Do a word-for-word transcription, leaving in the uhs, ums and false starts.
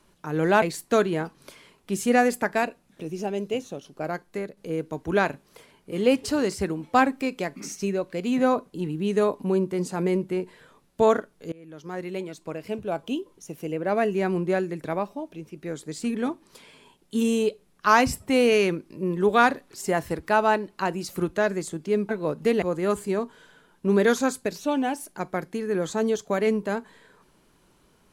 a lo largo de la historia, quisiera destacar precisamente eso, su carácter eh, popular. El hecho de ser un parque que ha sido querido y vivido muy intensamente por eh, los madrileños. Por ejemplo, aquí se celebraba el Día Mundial del Trabajo, a principios de siglo, y a este lugar se acercaban a disfrutar de su tiempo de, de ocio numerosas personas a partir de los años cuarenta,